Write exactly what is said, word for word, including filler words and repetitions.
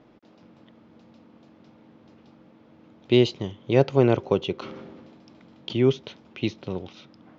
песня я твой наркотик quest pistols